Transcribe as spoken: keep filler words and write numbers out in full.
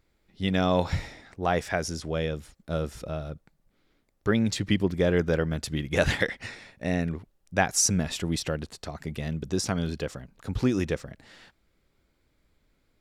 you know, life has this way of, of uh, bringing two people together that are meant to be together. And that semester we started to talk again, but this time it was different, completely different.